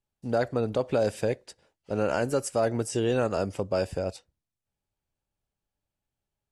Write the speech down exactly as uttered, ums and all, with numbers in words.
merkt man den Dopplereffekt, wenn ein Einsatzwagen mit Sirene an einem vorbeifährt.